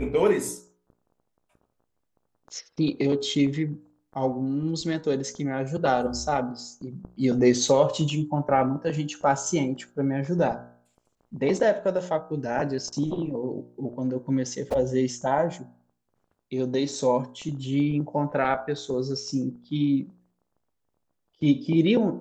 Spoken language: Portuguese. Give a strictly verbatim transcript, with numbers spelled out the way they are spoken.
mentores? Sim, eu tive alguns mentores que me ajudaram, sabe? E, e eu dei sorte de encontrar muita gente paciente para me ajudar. Desde a época da faculdade, assim, ou, ou quando eu comecei a fazer estágio, eu dei sorte de encontrar pessoas assim que, que, que iriam